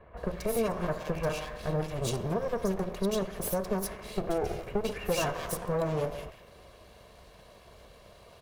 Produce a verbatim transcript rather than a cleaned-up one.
Potwierdzam charakterze rodzinnym. Mamy zatem do czynienia z sytuacją, kiedy pierwszy raz pokolenie